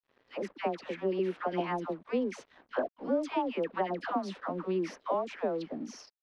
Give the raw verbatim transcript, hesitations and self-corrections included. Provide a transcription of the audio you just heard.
expected relief from the hands of Greeks, but will take it when it comes from Greeks or Trojans.